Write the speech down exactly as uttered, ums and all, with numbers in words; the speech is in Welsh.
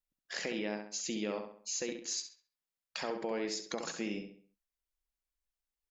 cheia, suo, seits, cowbois, gorchu.